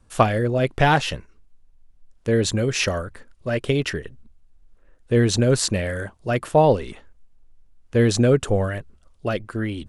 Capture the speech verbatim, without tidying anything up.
fire like passion. There is no shark like hatred. There is no snare like folly. There is no torrent like greed.